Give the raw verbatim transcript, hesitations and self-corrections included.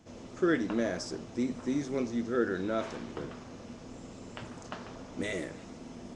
pretty massive. These, these ones you've heard are nothing, but man.